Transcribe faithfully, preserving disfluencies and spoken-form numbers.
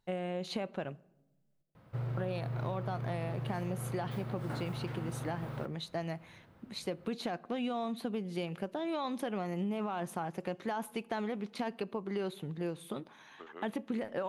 e, şey yaparım. Oraya oradan e, kendime silah yapabileceğim şekilde silah yaparım. İşte hani işte bıçakla yoğuntabileceğim kadar yoğuntarım. Hani ne varsa artık. Hani plastikten bile bıçak yapabiliyorsun biliyorsun. Hı hı. Artık pla-